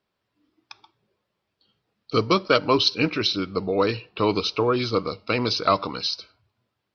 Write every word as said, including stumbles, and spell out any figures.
The book that most interested the boy told the stories of the famous alchemist.